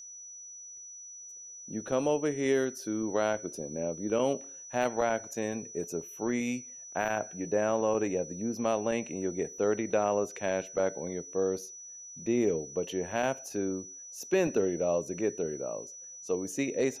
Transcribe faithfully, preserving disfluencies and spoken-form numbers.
You come over here to Rakuten. Now, if you don't have Rakuten, it's a free app. You download it. You have to use my link, and you'll get thirty dollars cash back on your first deal. But you have to spend thirty dollars to get thirty dollars. So we see Ace